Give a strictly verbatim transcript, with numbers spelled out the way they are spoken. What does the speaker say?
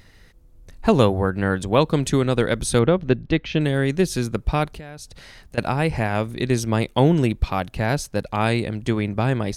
Hello, word nerds. Welcome to another episode of The Dictionary. This is the podcast that I have. It is my only podcast that I am doing by myself.